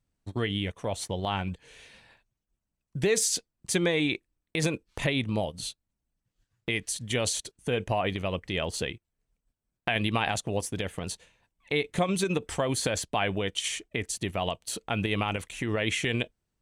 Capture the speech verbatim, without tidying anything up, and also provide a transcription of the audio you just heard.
free across the land. This, to me, isn't paid mods. It's just third-party developed D L C. And you might ask, well, what's the difference? It comes in the process by which it's developed and the amount of curation